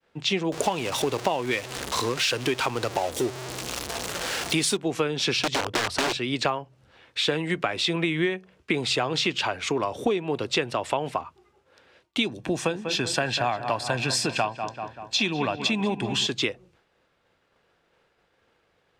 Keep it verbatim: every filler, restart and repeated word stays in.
进入旷野后的抱怨和神对他们的保护。第四部分是十九到三十一章，神与百姓立约，并详细阐述了会幕的建造方法。第五部分是三十二到三十四章，记录了金牛犊事件。